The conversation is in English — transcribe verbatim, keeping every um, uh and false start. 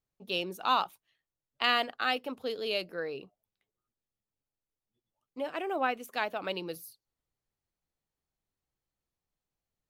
games off. And I completely agree. No, I don't know why this guy thought my name was